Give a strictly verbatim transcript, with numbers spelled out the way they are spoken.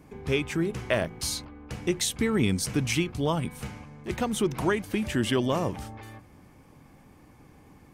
Patriot X. Experience the Jeep life. It comes with great features you'll love.